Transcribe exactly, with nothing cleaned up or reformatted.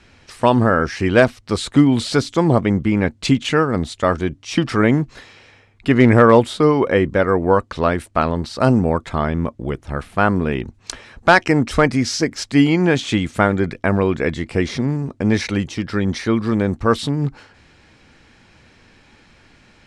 From her, she left the school system, having been a teacher, and started tutoring, giving her also a better work-life balance and more time with her family. Back in twenty sixteen, she founded Emerald Education, initially tutoring children in person,